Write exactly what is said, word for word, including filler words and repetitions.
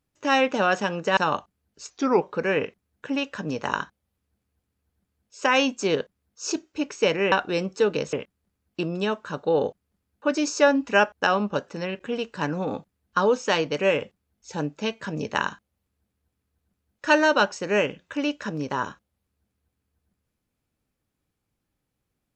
스타일 대화 상자에서 스트로크를 클릭합니다. 사이즈 십 픽셀을 왼쪽에서 입력하고 포지션 드랍다운 버튼을 클릭한 후 아웃사이드를 선택합니다. 컬러 박스를 클릭합니다.